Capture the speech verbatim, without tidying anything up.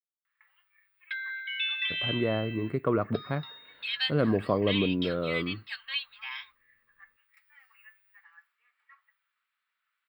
Tham gia những cái câu lạc bộ khác. Đó là một phần là mình, ờ